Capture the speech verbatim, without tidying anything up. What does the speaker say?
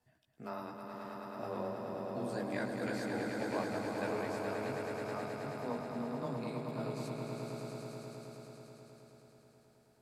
na uh, územiach, ktoré sú ovládané teroristami. A ako mnohí